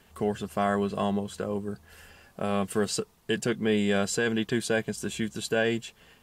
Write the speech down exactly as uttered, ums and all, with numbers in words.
course of fire was almost over. Uh, for a, it took me uh, seventy-two seconds to shoot the stage,